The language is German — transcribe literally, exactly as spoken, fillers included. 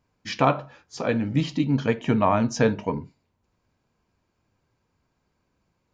die Stadt zu einem wichtigen regionalen Zentrum.